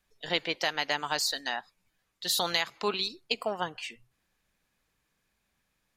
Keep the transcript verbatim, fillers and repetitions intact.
répéta madame Rasseneur, de son air poli et convaincu.